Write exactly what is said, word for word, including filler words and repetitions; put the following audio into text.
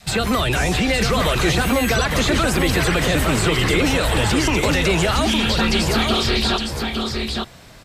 J neun, ein Teenage-Robot, geschaffen, um galaktische Bösewichte zu bekämpfen. So wie den hier, oder diesen, oder den hier auch, oder den hier auch.